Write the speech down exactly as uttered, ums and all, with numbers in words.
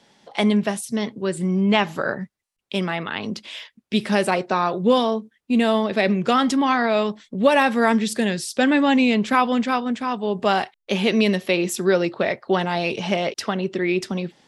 An investment was never in my mind because I thought, well, you know, if I'm gone tomorrow, whatever, I'm just going to spend my money and travel and travel and travel. But it hit me in the face really quick when I hit twenty-three, twenty-four.